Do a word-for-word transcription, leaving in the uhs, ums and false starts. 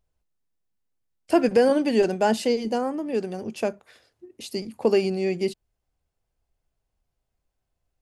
Tabii ben onu biliyorum. Ben şeyden anlamıyordum yani uçak işte kolay iniyor geç.